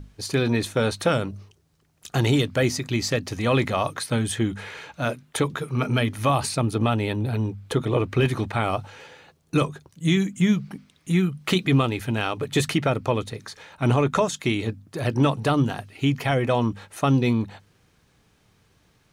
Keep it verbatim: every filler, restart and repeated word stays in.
still in his first term. And he had basically said to the oligarchs, those who uh, took made vast sums of money and, and took a lot of political power, look, you you you keep your money for now, but just keep out of politics. And Chodorkowski had had not done that. He'd carried on funding